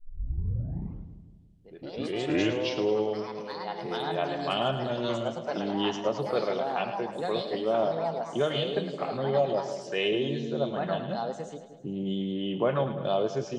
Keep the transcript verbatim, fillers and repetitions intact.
de pecho, de alemana, y está súper relajante. Recuerdo que iba, iba bien temprano, iba a las seis de la mañana, a veces sí. Y bueno, a veces sí